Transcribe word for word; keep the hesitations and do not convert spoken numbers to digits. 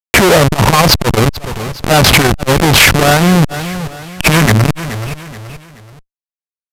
of the hospitals, Pastor Bill Schwein,